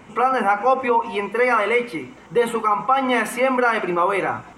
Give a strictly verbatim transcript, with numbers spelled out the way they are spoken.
planes de acopio y entrega de leche de su campaña de siembra de primavera.